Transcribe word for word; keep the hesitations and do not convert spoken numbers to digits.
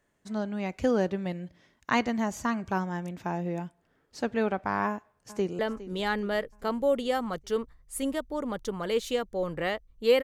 sådan noget, nu er jeg ked af det, men ej, den her sang plejede mig min far at høre. Så blev der bare stille. Myanmar, Cambodia மற்றும் Singapore மற்றும் Malaysia போன்ற ஏற